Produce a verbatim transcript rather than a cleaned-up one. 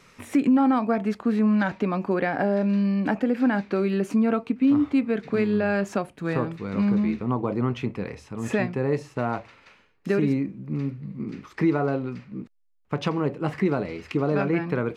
Sì, no, no, guardi, scusi un attimo ancora. Um, ha telefonato il signor Occhipinti ah, per quel mm, software. Software, ho mm. capito. No, guardi, non ci interessa, non sì. ci interessa. Devo sì, ris- scriva la, facciamo una, la scriva lei, scriva lei Va la lettera bene.